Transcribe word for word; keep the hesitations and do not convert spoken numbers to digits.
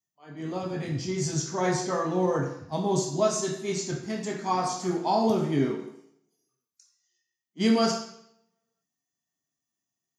My beloved in Jesus Christ our Lord, a most blessed feast of Pentecost to all of you. You must